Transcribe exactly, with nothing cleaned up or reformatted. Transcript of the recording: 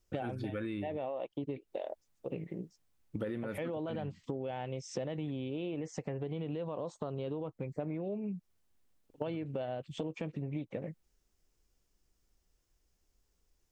يا عم بالنسبه لي تابع، هو اكيد الدوري الانجليزي. بالي طب ما حلو والله، ده انتوا يعني السنه دي ايه لسه كسبانين الليفر اصلا يا دوبك من كام يوم، قريب آه، توصلوا تشامبيونز ليج كمان.